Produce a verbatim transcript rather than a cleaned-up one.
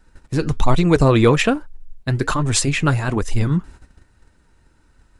Is it the parting with Alyosha? And the conversation I had with him?